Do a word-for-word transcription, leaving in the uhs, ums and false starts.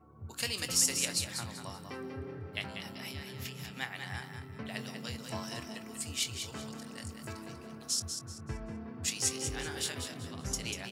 وكلمة السريع سبحان الله يعني أحيانا فيها معنى لعله غير ظاهر، لأنه في شيء ربط النص، شيء سريع. أنا أشعر سريعة